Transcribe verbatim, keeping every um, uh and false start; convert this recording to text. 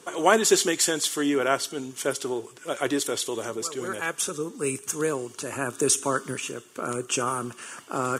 Why does this make sense for you at Aspen Festival, Ideas Festival, to have us well, doing we're that? We're absolutely thrilled to have this partnership, uh, John. Uh,